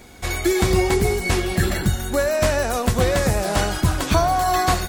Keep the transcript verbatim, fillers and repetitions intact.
Well, well, oh,